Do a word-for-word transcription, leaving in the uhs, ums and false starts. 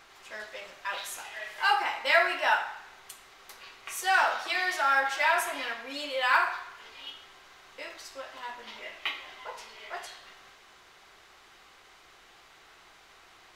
chirping outside. Okay, there we go. So, here's our chouse. I'm going to read it out. Oops, what happened here? What? What?